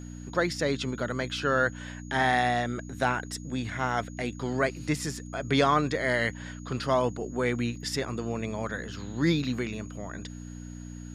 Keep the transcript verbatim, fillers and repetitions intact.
Great stage, and we've got to make sure um, that we have a great, this is beyond our control, but where we sit on the running order is really, really important.